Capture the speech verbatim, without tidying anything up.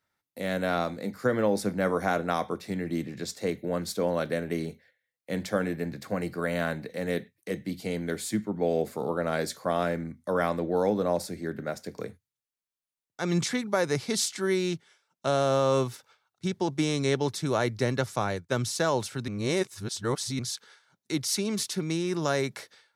And um, and criminals have never had an opportunity to just take one stolen identity and turn it into twenty grand. And it it became their Super Bowl for organized crime around the world and also here domestically. I'm intrigued by the history of people being able to identify themselves for the It seems to me like